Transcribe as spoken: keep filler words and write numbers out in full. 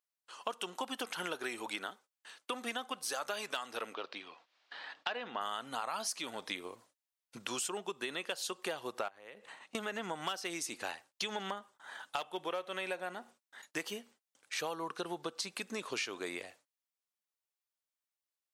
और तुमको भी तो ठंड लग रही होगी ना, तुम भी ना कुछ ज्यादा ही दान धर्म करती हो। अरे मां, नाराज क्यों होती हो? दूसरों को देने का सुख क्या होता है ये मैंने मम्मा से ही सीखा है। क्यों मम्मा, आपको बुरा तो नहीं लगा ना? देखिए शॉल ओढ़कर वो बच्ची कितनी खुश हो गई है।